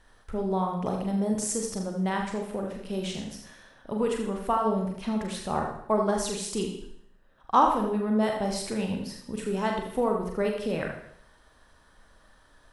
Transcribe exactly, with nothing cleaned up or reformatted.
prolonged like an immense system of natural fortifications, of which we were following the counterscarp, or lesser steep. Often we were met by streams, which we had to ford with great care.